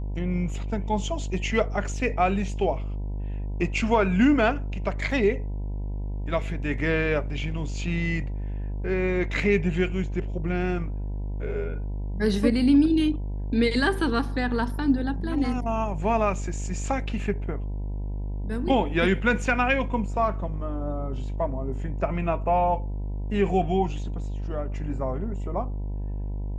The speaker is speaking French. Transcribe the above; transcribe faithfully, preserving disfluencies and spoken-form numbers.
une certaine conscience et tu as accès à l'histoire. Et tu vois l'humain qui t'a créé, il a fait des guerres, des génocides, euh, créé des virus, des problèmes. euh, Ben, je vais l'éliminer. Mais là, ça va faire la fin de la planète. Voilà, voilà, c'est c'est ça qui fait peur. Ben oui. Bon, il y a eu plein de scénarios comme ça, comme, euh, je sais pas moi, le film Terminator, iRobot, je sais pas si tu as, tu les as vus, ceux-là.